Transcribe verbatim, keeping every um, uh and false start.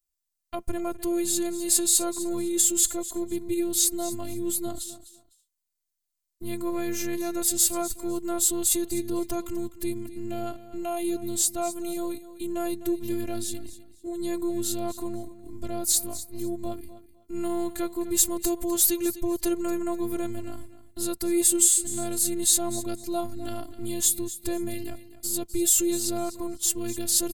a prema toj zemlji se sagnuo Isus kako bi bio s nama i uz nas. Njegova je želja da se svatko od nas osjeti dotaknutim na najjednostavnijoj i najdubljoj razini u njegovu zakonu bratstva, ljubavi. No, kako bismo to postigli, potrebno je mnogo vremena. Zato Isus na razini samoga tla, na mjestu temelja, zapisuje zakon svojega srca.